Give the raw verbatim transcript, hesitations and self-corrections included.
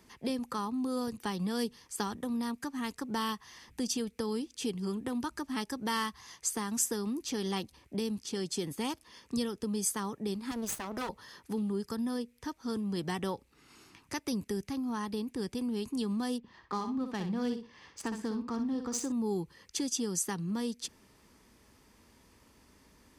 Đêm có mưa vài nơi, gió Đông Nam cấp hai, cấp ba. Từ chiều tối chuyển hướng Đông Bắc cấp hai, cấp ba. Sáng sớm trời lạnh, đêm trời chuyển rét. Nhiệt độ từ mười sáu đến hai mươi sáu độ, vùng núi có nơi thấp hơn mười ba độ. Các tỉnh từ Thanh Hóa đến Thừa Thiên Huế nhiều mây, có mưa vài nơi. Sáng sớm có nơi có sương mù, trưa chiều giảm mây.